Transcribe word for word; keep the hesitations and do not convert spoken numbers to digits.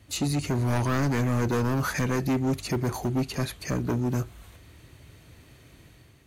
چیزی که واقعا ارائه دادم خردی بود که به خوبی کسب کرده بودم.